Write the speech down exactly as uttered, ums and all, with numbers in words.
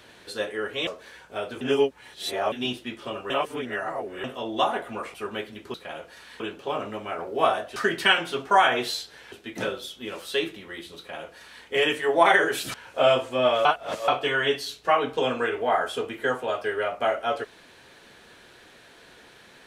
Is that air handle? Uh, the no, see how it needs to be plenum. A lot of commercials are making you put kind of put in plenum no matter what, just three times the price, just because you know safety reasons kind of. And if your wires of uh, out there, it's probably plenum rated wire. So be careful out there out, out there.